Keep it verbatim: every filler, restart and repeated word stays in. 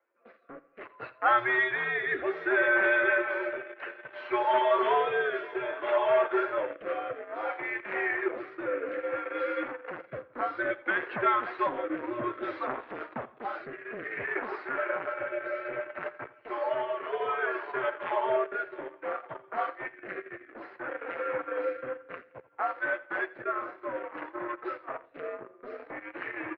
امیری حسین شعرهای سهاد نوبر امیری حسین همه بکرم سالوز زمان امیری حسین شعرهای سهاد نوبر امیری حسین همه بکرم سالوز زمان